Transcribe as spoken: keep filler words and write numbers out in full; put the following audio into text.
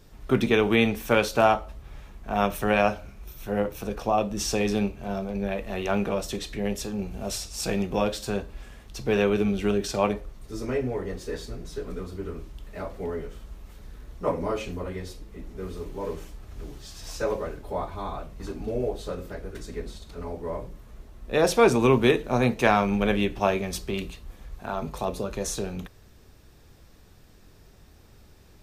Good to get a win first up uh, for our for for the club this season, um, and our, our young guys to experience it, and us senior blokes to, to be there with them was really exciting. Does it mean more against Essendon? Certainly there was a bit of an outpouring of, not emotion, but I guess it, there was a lot of, it was celebrated quite hard. Is it more so the fact that it's against an old rival? Yeah, I suppose a little bit. I think um, whenever you play against big um, clubs like Essendon,